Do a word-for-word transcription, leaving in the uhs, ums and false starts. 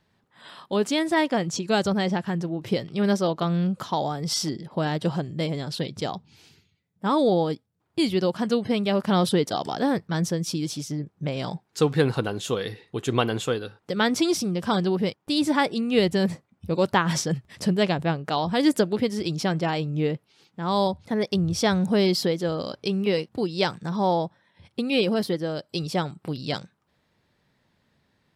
我今天在一个很奇怪的状态下看这部片，因为那时候刚考完试回来就很累，很想睡觉。然后我一直觉得我看这部片应该会看到睡着吧，但蛮神奇的，其实没有。这部片很难睡，我觉得蛮难睡的，蛮清醒的。看完这部片，第一次它的音乐真的有够大声，存在感非常高。它就是整部片就是影像加音乐，然后它的影像会随着音乐不一样，然后音乐也会随着影像不一样。